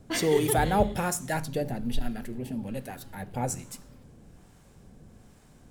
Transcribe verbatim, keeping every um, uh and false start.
So if I now pass that joint admission and matriculation, but let us I pass it.